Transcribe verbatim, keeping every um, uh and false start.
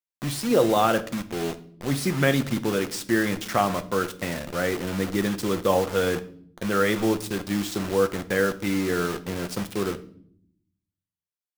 you see a lot of people, we see many people that experience trauma firsthand, right? And then they get into adulthood and they're able to do some work in therapy or, you know, some sort of